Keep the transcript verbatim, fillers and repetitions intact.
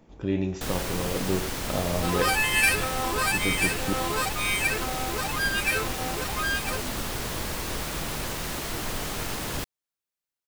cleaning stuff and all those um like people to keep.